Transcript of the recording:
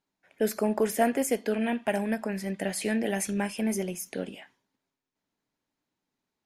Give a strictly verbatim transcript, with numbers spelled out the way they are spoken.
Los concursantes se turnan para una concentración de las imágenes de la historia.